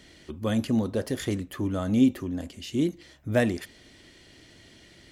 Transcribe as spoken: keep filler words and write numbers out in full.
با اینکه مدت خیلی طولانی طول نکشید، ولی